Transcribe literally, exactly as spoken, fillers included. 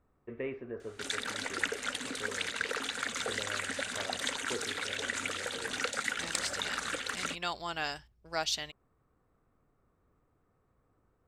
invasiveness of the procedure demands uh, quicker training. I understand. And you don't want to rush any.